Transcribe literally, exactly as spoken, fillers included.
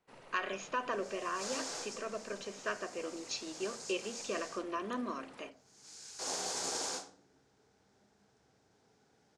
Arrestata l'operaia, si trova processata per omicidio e rischia la condanna a morte.